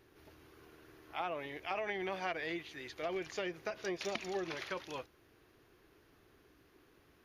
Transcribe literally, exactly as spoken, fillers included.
I don't even I don't even know how to age these, but I would say that that thing's not more than a couple of